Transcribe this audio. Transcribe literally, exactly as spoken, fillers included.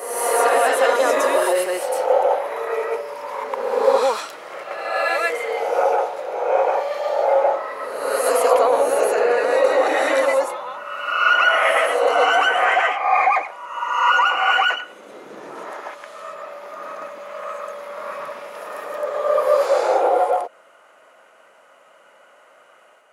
Ça vient d'où en fait? Oh.